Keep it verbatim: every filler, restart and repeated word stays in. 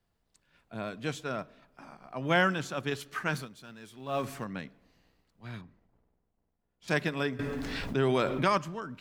Uh, just a, uh, awareness of His presence and His love for me. Wow. Secondly, there was, God's Word